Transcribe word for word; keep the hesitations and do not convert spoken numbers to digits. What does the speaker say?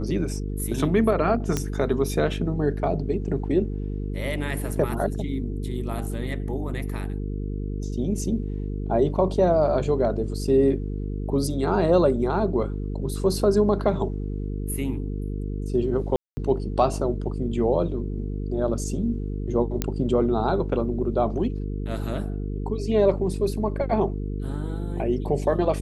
cozidas. Sim. São bem baratas, cara, e você acha no mercado bem tranquilo. É, não, essas É massas marca? de, de lasanha é boa, né, cara? Sim, sim. Aí qual que é a, a jogada? É você cozinhar ela em água como se fosse fazer um macarrão. Sim. Você coloca um pouquinho, passa um pouquinho de óleo nela assim, joga um pouquinho de óleo na água para ela não grudar muito Aham. e cozinha ela como se fosse um macarrão. Ah, Aí, conforme ela